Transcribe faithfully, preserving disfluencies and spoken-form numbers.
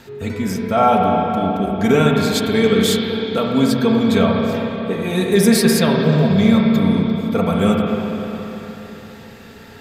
requisitado por, por grandes estrelas da música mundial. Existe assim algum momento trabalhando